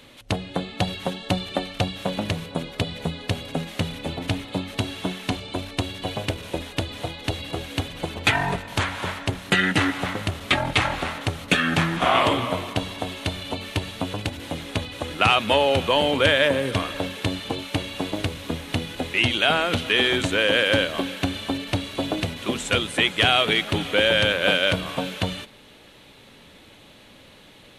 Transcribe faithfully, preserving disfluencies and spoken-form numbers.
La mort dans l'air, village désert, tout seul s'égare et coupert.